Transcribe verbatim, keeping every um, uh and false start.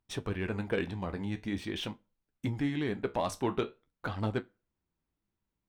പര്യടനം കഴിഞ്ഞ് മടങ്ങിയെത്തിയ ശേഷം ഇന്ത്യയിലെ എൻ്റെ പാസ്പോർട്ട് കാണാതെ